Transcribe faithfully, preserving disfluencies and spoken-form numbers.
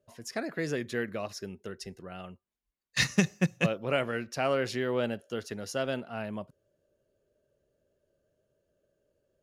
It's kind of crazy that Jared Goff's in the thirteenth round. But whatever. Tyler Algier went at thirteen oh seven. I am up